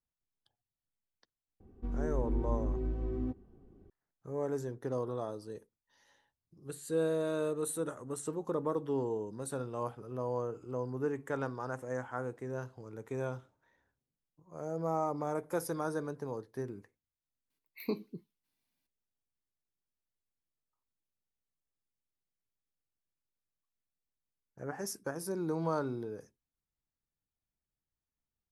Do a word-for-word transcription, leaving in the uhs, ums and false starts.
ايوه والله. هو لازم كده والله العظيم. بس بس بس بكره برضو مثلا لو إحنا- لو لو المدير اتكلم معانا في اي حاجه كده ولا كده، ما ما ركزت معاه زي ما انت ما قلت لي. انا بحس بحس اللي هما ال...